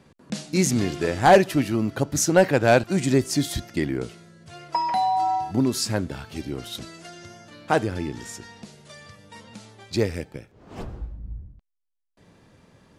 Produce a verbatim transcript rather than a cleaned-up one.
İzmir'de her çocuğun kapısına kadar ücretsiz süt geliyor. Bunu sen de hak ediyorsun. Hadi hayırlısı. C H P